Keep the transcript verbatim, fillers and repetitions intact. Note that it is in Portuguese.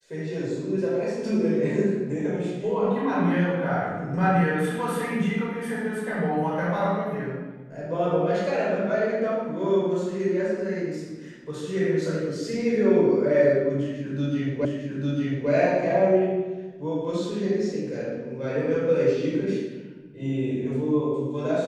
Fez Jesus, aparece tudo ali. Deus. Pô, que maneiro, cara. Maneiro. Se você indica, eu tenho certeza que é bom. Vou até parar pra ver. É bom, é bom. Mas, cara, mas valeu então. Vou, vou sugerir essas aí. Esse, vou sugerir Missão Impossível, é, o de- do Jim, do Jim Carrey. Vou, vou sugerir sim, cara. Valeu mesmo pelas dicas. E eu vou, vou dar